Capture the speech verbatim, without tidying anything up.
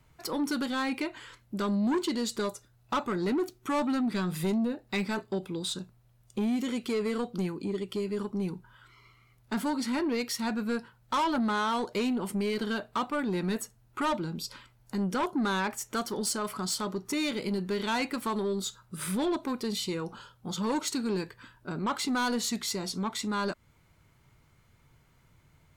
om te bereiken, dan moet je dus dat upper limit problem gaan vinden en gaan oplossen. Iedere keer weer opnieuw, iedere keer weer opnieuw. En volgens Hendricks hebben we allemaal één of meerdere upper limit problems. En dat maakt dat we onszelf gaan saboteren in het bereiken van ons volle potentieel, ons hoogste geluk, maximale succes, maximale